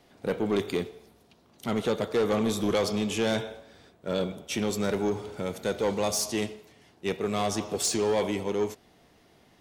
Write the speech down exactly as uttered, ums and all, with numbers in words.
republiky. Já bych chtěl také velmi zdůraznit, že činnost NERVu v této oblasti je pro nás i posilou a výhodou.